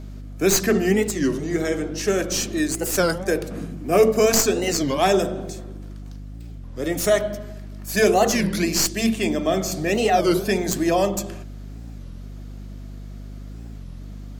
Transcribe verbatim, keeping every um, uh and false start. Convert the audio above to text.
This community of New Haven Church is the fact that no person is an island. But in fact, theologically speaking, amongst many other things, we aren't